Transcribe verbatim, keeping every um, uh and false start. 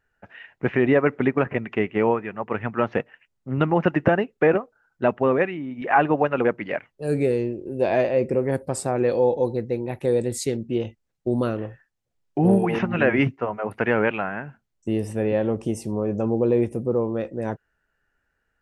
Preferiría ver películas que, que, que odio, ¿no? Por ejemplo, no sé, no me gusta Titanic, pero la puedo ver y algo bueno le voy a pillar. Ok, eh, eh, creo que es pasable. O, o que tengas que ver el cien pies humano. Uy, esa no la he O, visto, me gustaría verla, ¿eh? sí, eso sería loquísimo. Yo tampoco lo he visto, pero me, me da